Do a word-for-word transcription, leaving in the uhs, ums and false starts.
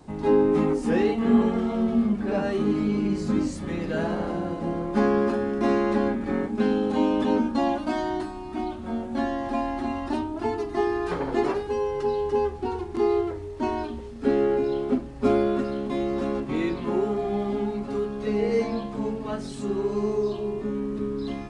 sem nunca isso esperar. E muito tempo passou